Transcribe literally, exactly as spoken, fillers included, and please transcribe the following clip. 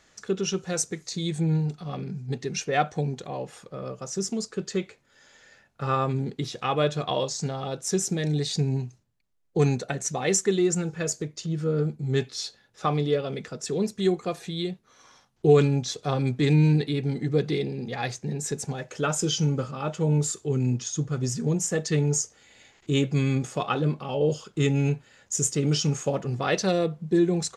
kritische Perspektiven ähm, mit dem Schwerpunkt auf äh, Rassismuskritik. Ähm, ich arbeite aus einer cis-männlichen und als weiß gelesenen Perspektive mit familiärer Migrationsbiografie und ähm, bin eben über den, ja, ich nenne es jetzt mal klassischen Beratungs- und Supervisionssettings eben vor allem auch in systemischen Fort- und Weiterbildungskonzepten